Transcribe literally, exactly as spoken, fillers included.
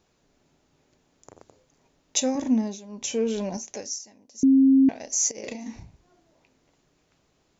черная жемчужина сто семьдесят первая серия